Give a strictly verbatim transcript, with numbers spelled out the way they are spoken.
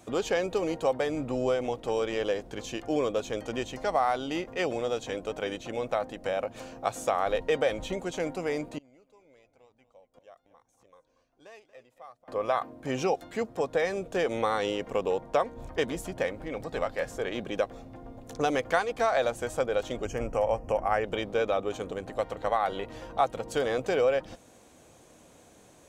duecento unito a ben due motori elettrici, uno da centodieci cavalli e uno da centotredici, montati per assale, e ben cinquecentoventi newton metro di coppia massima. Lei è di fatto la Peugeot più potente mai prodotta e, visti i tempi, non poteva che essere ibrida. La meccanica è la stessa della cinquecentootto Hybrid da duecentoventiquattro cavalli a trazione anteriore,